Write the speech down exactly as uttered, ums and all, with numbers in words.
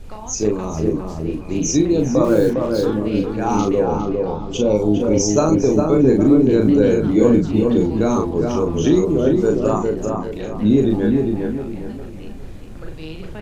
Se male, Zini e Barelli sono in calo, c'è un cristante, un pellegrino del derby, io li butto in campo, Giorginio e Verratti, ieri